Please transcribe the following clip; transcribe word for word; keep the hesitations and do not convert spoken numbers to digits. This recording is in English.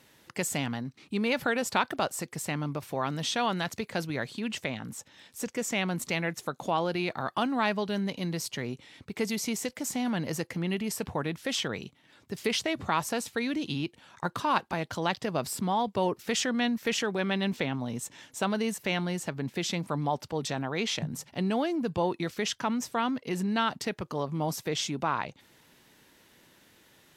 Sitka salmon. You may have heard us talk about Sitka salmon before on the show, and that's because we are huge fans. Sitka salmon standards for quality are unrivaled in the industry because you see, Sitka salmon is a community-supported fishery. The fish they process for you to eat are caught by a collective of small boat fishermen, fisherwomen, and families. Some of these families have been fishing for multiple generations, and knowing the boat your fish comes from is not typical of most fish you buy.